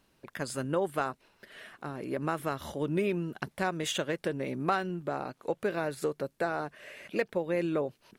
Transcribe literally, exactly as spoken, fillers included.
קזנובה, הימיו האחרונים, אתה משרת הנאמן באופרה הזאת, אתה לפורלו,